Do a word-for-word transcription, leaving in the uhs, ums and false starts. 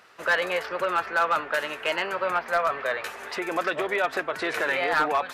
करेंगे, इसमें कोई मसला होगा हम करेंगे, कैनन में कोई मसला होगा हम करेंगे। ठीक है, मतलब जो भी आपसे परचेज करेंगे तो वो आप